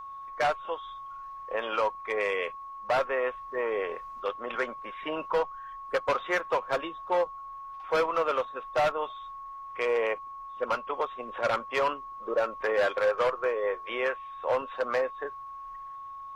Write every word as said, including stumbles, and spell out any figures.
casos en lo que va de este dos mil veinticinco, que por cierto, Jalisco fue uno de los estados que se mantuvo sin sarampión durante alrededor de diez, once meses,